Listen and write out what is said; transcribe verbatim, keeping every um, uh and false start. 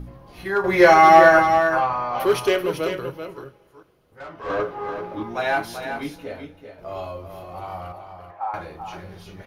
Here we are, uh, first day of November. November. November. Last, last weekend, weekend of uh, Cottage.